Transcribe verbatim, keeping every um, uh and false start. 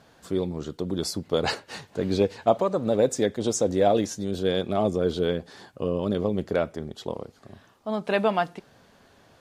filmu, že to bude super. Takže, a podobné veci, akože sa diali s ním, že naozaj, že on je veľmi kreatívny človek. No. Ono treba mať tý...